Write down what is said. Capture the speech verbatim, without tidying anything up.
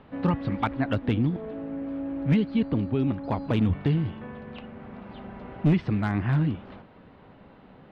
ទ្រព្យសម្បត្តិអ្នកដទៃនោះវាជាទង្វើមិនគប្បីនោះទេនេះសំណាងហើយ